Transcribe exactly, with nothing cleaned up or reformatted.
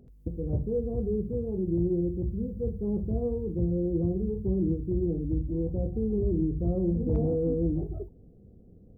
C'est la saison des sourds de goût, et que plus de ton chaud, j'en ai point d'autre, on dit que t'as tout les chaud.